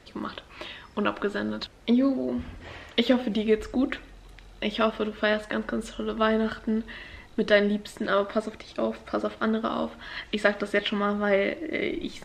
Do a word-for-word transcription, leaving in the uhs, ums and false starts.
gemacht und abgesendet. Jo, ich hoffe, dir geht's gut. Ich hoffe, du feierst ganz, ganz tolle Weihnachten mit deinen Liebsten, aber pass auf dich auf, pass auf andere auf. Ich sage das jetzt schon mal, weil ich